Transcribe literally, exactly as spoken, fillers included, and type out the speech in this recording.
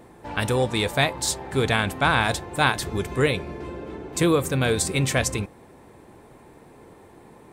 and all the effects, good and bad, that would bring. Two of the most interesting